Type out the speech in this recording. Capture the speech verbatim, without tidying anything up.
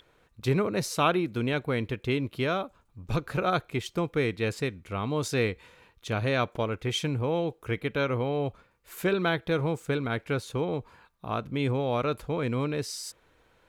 جنہوں نے ساری دنیا کو انٹرٹین کیا بکرا کشتوں پہ جیسے ڈراموں سے. چاہے آپ پولیٹیشین ہو, کرکٹر ہو, فلم ایکٹر ہو, فلم ایکٹریس ہو, آدمی ہو, عورت ہو, انہوں نے